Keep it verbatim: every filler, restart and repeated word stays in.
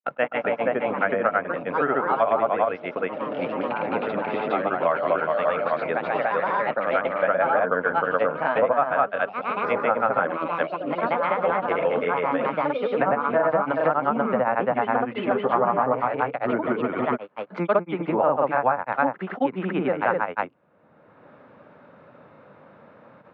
Thank you for trying to improve. Obviously, we need to continue to improve our things on getting same thing on time. Okay.